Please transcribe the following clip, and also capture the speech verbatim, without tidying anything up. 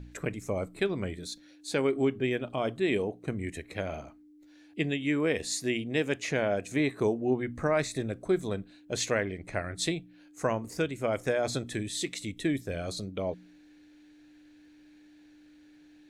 twenty-five kilometres, so it would be an ideal commuter car. In the U S, the Never Charge vehicle will be priced in equivalent Australian currency from thirty-five thousand dollars to sixty-two thousand dollars.